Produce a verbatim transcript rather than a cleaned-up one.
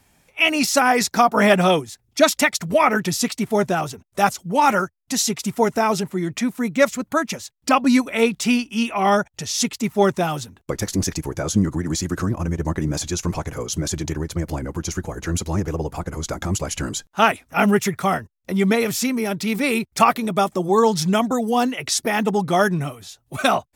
Any size Copperhead hose. Just text WATER to sixty-four thousand. That's WATER to sixty-four thousand for your two free gifts with purchase. W A T E R to sixty-four thousand. By texting sixty-four thousand, you agree to receive recurring automated marketing messages from Pocket Hose. Message and data rates may apply. No purchase required. Terms apply. Available at pockethose.com slash terms. Hi, I'm Richard Karn, and you may have seen me on T V talking about the world's number one expandable garden hose. Well,